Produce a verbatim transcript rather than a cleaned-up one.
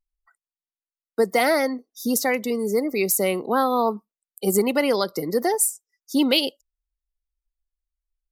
But then he started doing these interviews saying, well, has anybody looked into this? He may,